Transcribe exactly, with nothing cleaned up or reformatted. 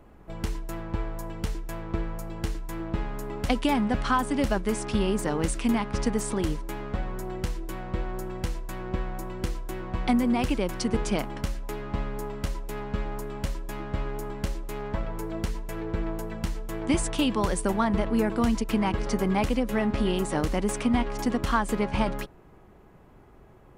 Again, the positive of this piezo is connect to the sleeve, and the negative to the tip. This cable is the one that we are going to connect to the negative rim piezo that is connected to the positive head.